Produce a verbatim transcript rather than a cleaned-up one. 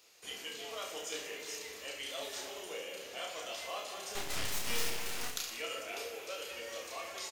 fifty raffle tickets, and the eligible to win half of the Hot Rental. The other half will benefit the Hot